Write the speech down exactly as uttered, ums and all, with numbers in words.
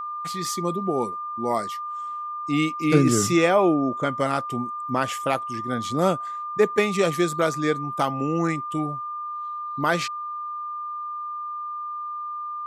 de cima do bolo, lógico. E, e se é o campeonato mais fraco dos Grand Slam, depende, às vezes o brasileiro não tá muito, mas